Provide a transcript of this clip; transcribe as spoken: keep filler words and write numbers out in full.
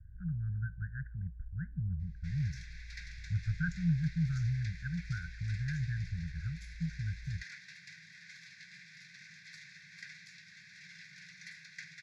a lot of it by actually playing the whole community. With professional musicians on hand in every class who are there and dedicated to help teach and assist.